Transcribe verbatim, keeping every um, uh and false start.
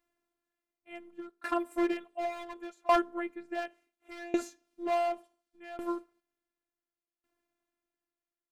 And your comfort in all of this heartbreak is that His love never